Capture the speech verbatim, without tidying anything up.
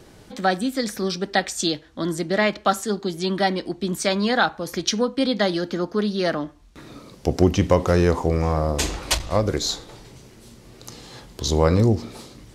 Водитель службы такси. Он забирает посылку с деньгами у пенсионера, после чего передает его курьеру. По пути, пока ехал на адрес, позвонил